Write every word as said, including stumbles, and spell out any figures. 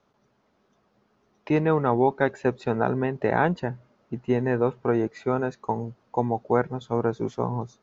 Tiene una boca excepcionalmente ancha y tiene dos proyecciones como cuernos sobre sus ojos.